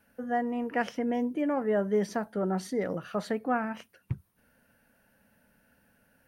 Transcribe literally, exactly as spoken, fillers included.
Bydden ni'n gallu mynd i nofio ddydd Sadwrn a Sul achos ei gwallt.